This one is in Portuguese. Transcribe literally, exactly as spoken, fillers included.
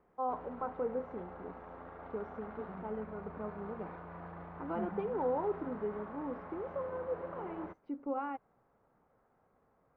Ó, uma coisa simples, que eu sinto que tá levando pra algum lugar. Agora eu Uhum. tenho outros déjà vus que não são nada demais. Tipo, ah,